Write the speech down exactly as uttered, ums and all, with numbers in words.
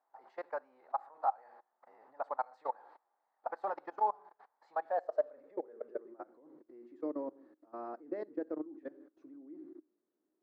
e cerca di affrontare eh, nella sua narrazione. La persona di Gesù si manifesta sempre di più nel Vangelo di Marco, e ci sono uh, i re gettano luce su di lui,